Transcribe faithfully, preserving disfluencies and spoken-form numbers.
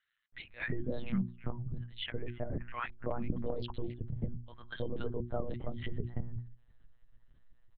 Because the strong strong and the sheriff drawing drawing the boy closer to him, while the little fellow punches his hand.